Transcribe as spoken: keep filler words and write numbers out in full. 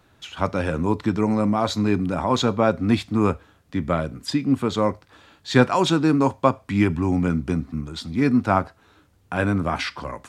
hat daher notgedrungenermaßen neben der Hausarbeit nicht nur die beiden Ziegen versorgt, sie hat außerdem noch Papierblumen binden müssen, jeden Tag einen Waschkorb